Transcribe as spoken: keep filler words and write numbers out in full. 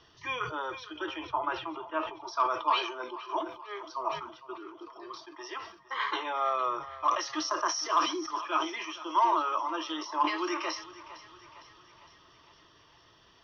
Que, euh, parce que toi tu as une formation de théâtre au Conservatoire régional de Toulon, comme ça on leur fait un petit peu de, de promo, ça fait plaisir. Et euh, alors est-ce que ça t'a servi quand tu es arrivé justement euh, en Algérie? C'est au niveau des castings.